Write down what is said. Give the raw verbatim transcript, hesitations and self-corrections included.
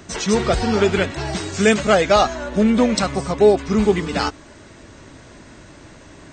지옥 같은 노래들은 슬램프라이가 공동 작곡하고 부른 곡입니다.